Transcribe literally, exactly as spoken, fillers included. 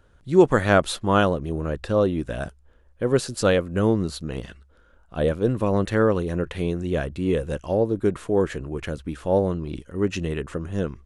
You will perhaps smile at me when I tell you that, ever since I have known this man, I have involuntarily entertained the idea that all the good fortune which has befallen me originated from him.